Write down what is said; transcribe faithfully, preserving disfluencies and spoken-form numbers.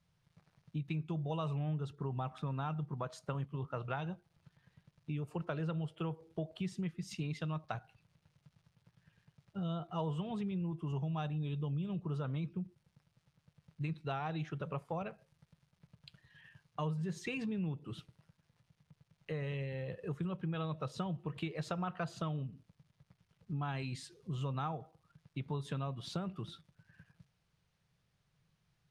e tentou bolas longas para o Marcos Leonardo, para o Batistão e para o Lucas Braga. E o Fortaleza mostrou pouquíssima eficiência no ataque. Uh, aos onze minutos, o Romarinho ele domina um cruzamento dentro da área e chuta para fora. Aos dezesseis minutos, é, eu fiz uma primeira anotação, porque essa marcação mais zonal e posicional do Santos